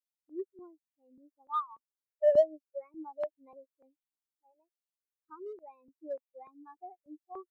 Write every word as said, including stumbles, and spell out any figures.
These weren't strangers at all. They were his grandmother's medicine. Hannah. Tommy ran to his grandmother and told